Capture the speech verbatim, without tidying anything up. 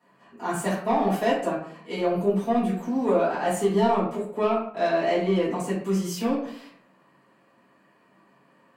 un serpent en fait, et on comprend du coup euh, assez bien pourquoi euh, elle est dans cette position.